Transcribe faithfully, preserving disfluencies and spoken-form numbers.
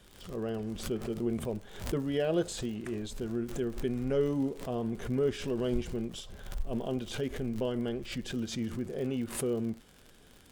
around the, the, the wind farm. The reality is there, there have been no um, commercial arrangements um, undertaken by Manx Utilities with any firm